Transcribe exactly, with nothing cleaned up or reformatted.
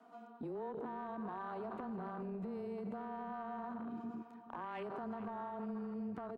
Yopa Mayatanam Veda Ayatanavan